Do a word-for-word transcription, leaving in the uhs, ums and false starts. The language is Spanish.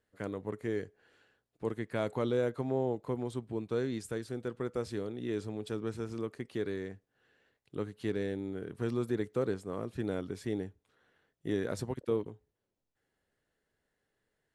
Bacano porque, porque cada cual le da como, como su punto de vista y su interpretación y eso muchas veces es lo que quiere, lo que quieren eh, pues los directores, ¿no? Al final de cine. Y eh, hace poquito,